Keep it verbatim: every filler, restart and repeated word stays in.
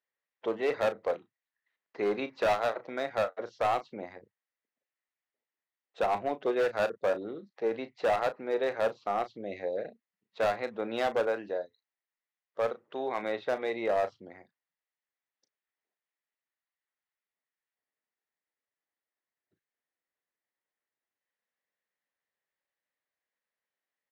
तुझे हर पल, तेरी चाहत में हर सांस में है। चाहूं तुझे हर पल, तेरी चाहत मेरे हर सांस में है। चाहे दुनिया बदल जाए, पर तू हमेशा मेरी आस में है।